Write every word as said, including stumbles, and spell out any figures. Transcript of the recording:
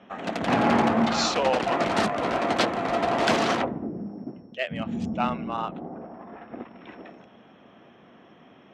So get me off this damn map.